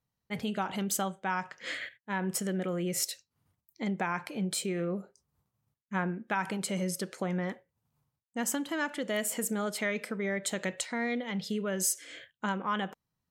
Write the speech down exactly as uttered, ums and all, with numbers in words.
And he got himself back um, to the Middle East and back into um, back into his deployment. Now, sometime after this, his military career took a turn, and he was um, on a